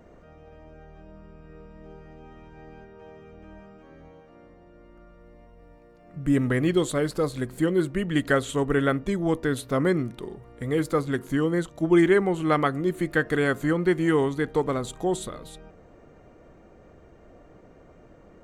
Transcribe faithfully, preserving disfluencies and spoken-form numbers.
Bienvenidos a estas lecciones bíblicas sobre el Antiguo Testamento. En estas lecciones cubriremos la magnífica creación de Dios de todas las cosas.